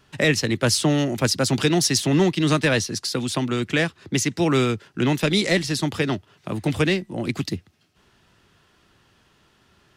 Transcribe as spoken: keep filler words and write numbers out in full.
Elle, ça n'est pas son, enfin c'est pas son prénom, c'est son nom qui nous intéresse. Est-ce que ça vous semble clair ? Mais c'est pour le, le nom de famille. Elle, c'est son prénom. Enfin, vous comprenez ? Bon, écoutez.